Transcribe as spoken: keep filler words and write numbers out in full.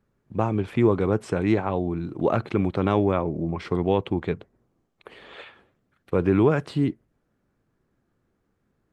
بعمل فيه وجبات سريعة وال- وأكل متنوع ومشروبات وكده. فدلوقتي